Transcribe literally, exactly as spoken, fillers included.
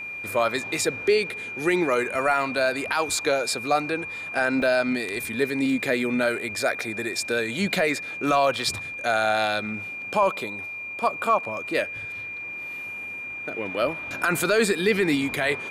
It's a big ring road around uh, the outskirts of London, and um, if you live in the U K, you'll know exactly that it's the U K's largest um, parking, park, car park, yeah. That went well. And for those that live in the U K,